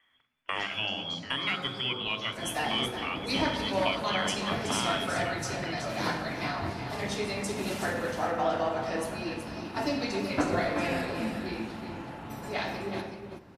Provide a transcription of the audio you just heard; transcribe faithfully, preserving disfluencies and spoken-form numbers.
Um, I'm not the Golden Ones. I Is think that is the that we Packers have people usually on our team have to start for every team in Metro Act right now, and they're choosing to be a part of Bridgewater Volleyball because we, I think we do things the right way. And we, we, we yeah, I think we, I think